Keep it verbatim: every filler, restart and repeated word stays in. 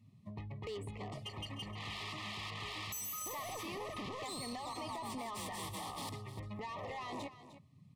Base coat. Step two, get your milk makeup nail stencil. Wrap it around your